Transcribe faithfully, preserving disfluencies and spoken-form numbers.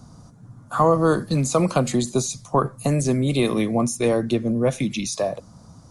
However, in some countries this support ends immediately once they are given refugee status.